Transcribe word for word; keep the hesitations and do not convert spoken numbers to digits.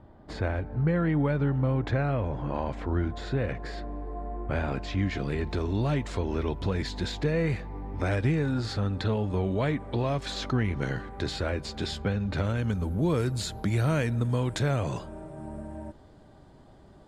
at Merriweather Motel off Route six. Well, it's usually a delightful little place to stay. That is, until the White Bluff Screamer decides to spend time in the woods behind the motel.